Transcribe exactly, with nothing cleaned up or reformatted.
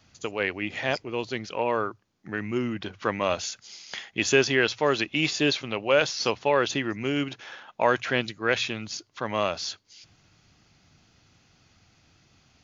the way. We have, those things are removed from us. He says here, as far as the east is from the west, so far as he removed our transgressions from us.